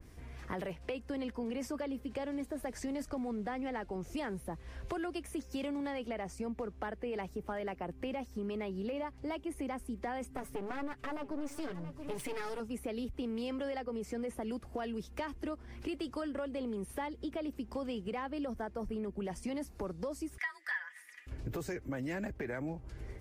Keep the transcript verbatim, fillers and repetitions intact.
Al respecto, en el Congreso calificaron estas acciones como un daño a la confianza, por lo que exigieron una declaración por parte de la jefa de la cartera, Jimena Aguilera, la que será citada esta semana a la comisión. El senador oficialista y miembro de la Comisión de Salud, Juan Luis Castro, criticó el rol del MinSal y calificó de grave los datos de inoculaciones por dosis caducadas. Entonces, mañana esperamos